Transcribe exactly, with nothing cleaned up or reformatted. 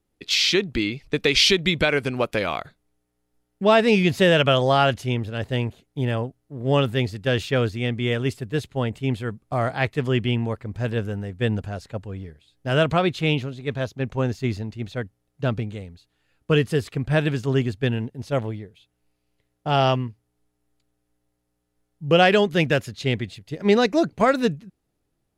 it should be that they should be better than what they are. Well, I think you can say that about a lot of teams, and I think, you know, one of the things it does show is the N B A, at least at this point, teams are, are actively being more competitive than they've been the past couple of years. Now, that'll probably change once you get past midpoint of the season, teams start dumping games. But it's as competitive as the league has been in, in several years. Um, but I don't think that's a championship team. I mean, like, look, part of the